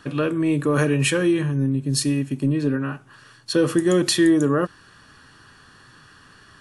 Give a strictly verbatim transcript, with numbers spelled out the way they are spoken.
Let me go ahead and show you, and then you can see if you can use it or not. So if we go to the reference,